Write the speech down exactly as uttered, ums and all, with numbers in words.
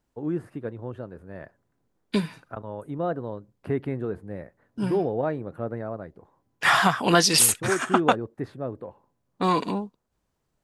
ウイスキーか日本酒なんですね。うん。あの、今までの経験上ですね、うん。どうもワインは体に合わないと。同じでで、す。焼酎は寄ってしまうと。うんうん。